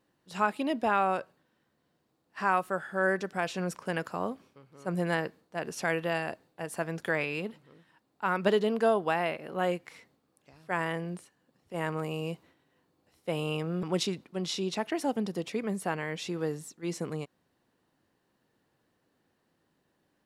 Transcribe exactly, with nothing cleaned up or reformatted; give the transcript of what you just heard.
talking about how for her depression was clinical, mm-hmm. something that, that started at, at seventh grade, mm-hmm. um, but it didn't go away. Like yeah. friends, family, fame. When she when she checked herself into the treatment center, she was recently